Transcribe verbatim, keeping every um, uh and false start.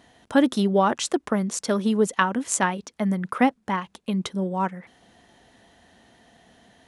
Puddocky watched the prince till he was out of sight and then crept back into the water.